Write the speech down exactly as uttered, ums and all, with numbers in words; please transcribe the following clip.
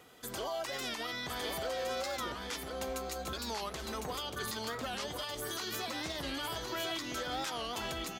Told them when my friend, the more them the want to see me rise, I still send them my prayer.